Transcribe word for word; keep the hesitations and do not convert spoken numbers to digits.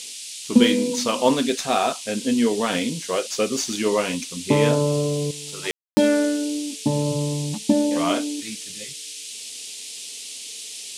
for being, so on the guitar and in your range, right, so this is your range from here to there, right, D to D.